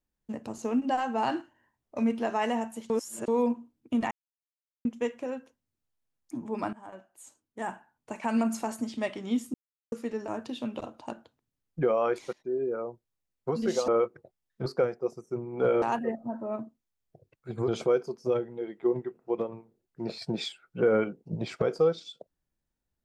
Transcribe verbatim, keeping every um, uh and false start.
Personen da waren. Und mittlerweile hat sich das so in ein entwickelt, wo man halt, ja, da kann man es fast nicht mehr genießen, so viele Leute schon dort hat. Ja, ich verstehe, ja. Ich wusste ich gar, ich wusste gar nicht, dass es in, äh, schade, aber in der Schweiz sozusagen eine Region gibt, wo dann nicht, nicht, äh, nicht Schweizerisch